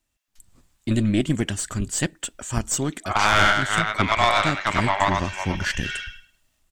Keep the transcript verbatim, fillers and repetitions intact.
In den Medien wird das Konzeptfahrzeug als sportlicher, kompakter Dreitürer vorgestellt.